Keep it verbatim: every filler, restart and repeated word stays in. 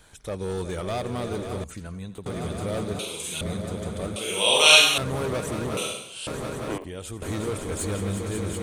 Estado de alarma, del confinamiento perimetral, del confinamiento total. Pero ahora hay una nueva figura que ha surgido especialmente en